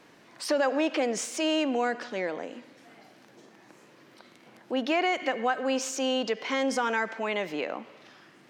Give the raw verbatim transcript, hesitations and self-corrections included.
so that we can see more clearly. We get it that what we see depends on our point of view.